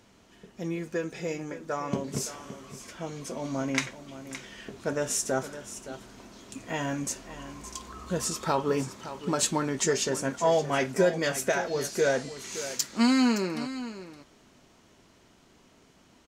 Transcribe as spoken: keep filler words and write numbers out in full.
And you've been paying McDonald's tons of money for this stuff. And this is probably much more nutritious. And oh my goodness, that was good. Mmm.